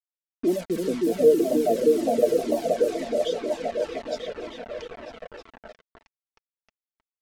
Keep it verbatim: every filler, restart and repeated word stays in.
Una